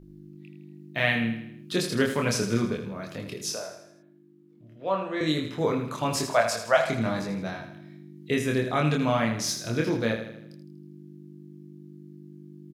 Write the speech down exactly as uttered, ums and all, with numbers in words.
And just to riff on this a little bit more, I think it's uh, one really important consequence of recognizing that is that it undermines a little bit